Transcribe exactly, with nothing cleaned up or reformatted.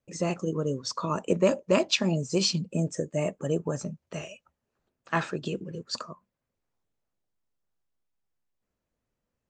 exactly what it was called. It, that, that transitioned into that, but it wasn't that. I forget what it was called.